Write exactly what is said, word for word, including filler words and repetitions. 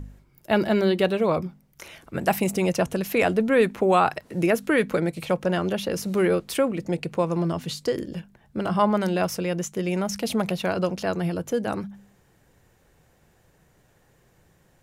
En, en ny garderob? Men där finns det inget rätt eller fel. Det beror ju på, dels beror det på hur mycket kroppen ändrar sig. Så beror det otroligt mycket på vad man har för stil. Men har man en lös och ledig stil innan så kanske man kan köra de kläderna hela tiden.